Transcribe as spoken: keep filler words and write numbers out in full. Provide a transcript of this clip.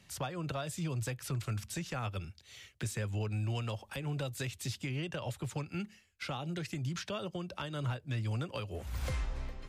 zweiunddreißig und sechsundfünfzig Jahren. Bisher wurden nur noch hundertsechzig Geräte aufgefunden. Schaden durch den Diebstahl rund eineinhalb Millionen Euro.